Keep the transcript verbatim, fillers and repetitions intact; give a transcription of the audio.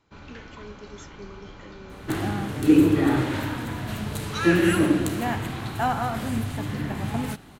Not trying to discriminate anyone. Uh, Linda. Na, oo, dun sa kita ko.